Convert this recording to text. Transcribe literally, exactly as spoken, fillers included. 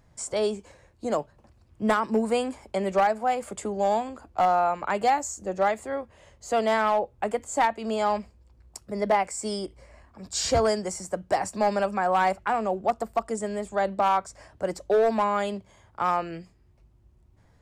stay, you know, not moving in the driveway for too long, um, I guess, the drive-thru. So now I get this Happy Meal. I'm in the back seat. I'm chilling. This is the best moment of my life. I don't know what the fuck is in this red box, but it's all mine. Um,